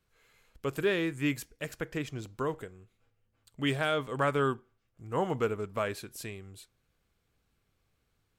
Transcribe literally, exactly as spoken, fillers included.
But today, the ex- expectation is broken. We have a rather normal bit of advice, it seems.